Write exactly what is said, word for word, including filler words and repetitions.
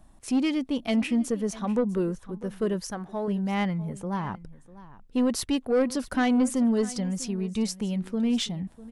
Seated at the entrance of his humble booth with the foot of some holy man in his lap, he would speak words of kindness and wisdom as he reduced the inflammation.